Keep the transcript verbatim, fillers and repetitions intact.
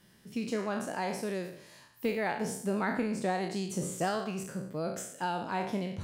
future, once I sort of figure out this, the marketing strategy to sell these cookbooks, um, I can